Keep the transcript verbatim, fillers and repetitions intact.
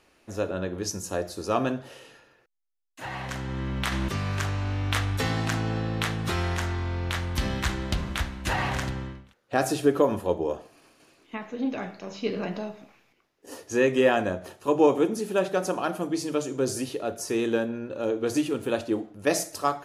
seit einer gewissen Zeit zusammen. Herzlich willkommen, Frau Bohr. Herzlichen Dank, dass ich hier sein darf. Sehr gerne. Frau Bohr, würden Sie vielleicht ganz am Anfang ein bisschen was über sich erzählen, äh, über sich und vielleicht die Westtrac